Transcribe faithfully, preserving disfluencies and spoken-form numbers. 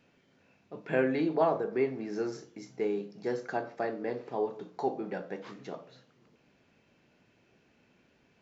apparently one of the main reasons is they just can't find manpower to cope with their packing jobs